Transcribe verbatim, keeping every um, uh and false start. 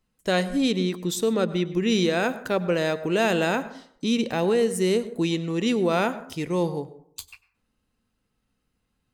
Tahiri kusoma Biblia kabla ya kulala ili aweze kuinuliwa kiroho.